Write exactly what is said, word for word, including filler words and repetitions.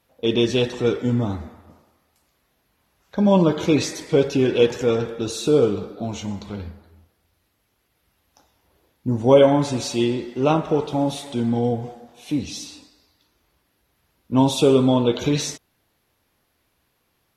et des êtres humains. Comment le Christ peut-il être le seul engendré? Nous voyons ici l'importance du mot « fils ». Non seulement le Christ